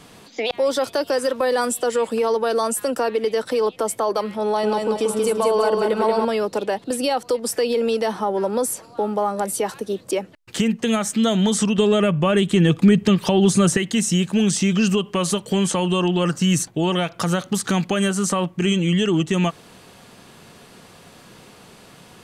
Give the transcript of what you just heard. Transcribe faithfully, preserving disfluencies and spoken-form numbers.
Ол жақта қазір байланыста жоқ, ұялы байланыстың кабелі де қиылып тасталды. Онлайн оқу кезінде балалар білім ала алмай отырды. Бізге автобуста келмейді, ауылымыз бомбаланған сияқты кейіпте. Кенттің астында мыс рудалары бар екен. Үкіметтің қаулысына сәйкес екі мың сегіз жүз отбасы қоныс аударулары тиіс. Оларға Қазақмыс компаниясы салып берген үйлер өте